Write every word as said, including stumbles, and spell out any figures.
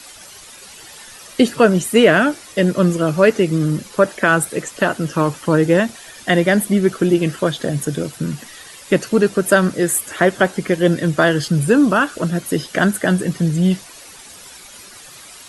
Ich freue mich sehr, in unserer heutigen Podcast-Experten-Talk-Folge eine ganz liebe Kollegin vorstellen zu dürfen. Gertrude Kutzam ist Heilpraktikerin im bayerischen Simbach und hat sich ganz, ganz intensiv